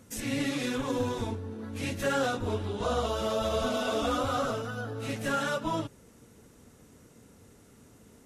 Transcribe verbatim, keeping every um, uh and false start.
سيروا كتاب الله كتاب